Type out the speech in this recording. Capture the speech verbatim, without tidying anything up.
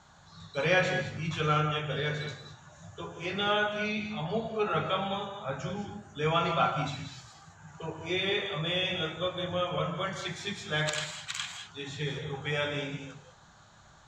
કર્યા છે, ઈ ચલાણ જે કર્યા છે, તો એનાથી અમુક રકમ હજુ લેવાની બાકી છે. તો એ અમે લગભગ એમાં one point six six lakh જે છે રૂપિયાની